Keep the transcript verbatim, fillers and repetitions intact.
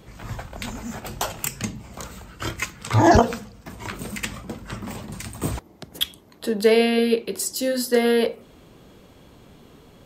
Today it's Tuesday